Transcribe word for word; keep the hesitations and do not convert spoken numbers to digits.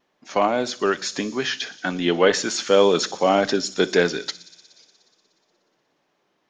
Fires were extinguished and the oasis fell as quiet as the desert.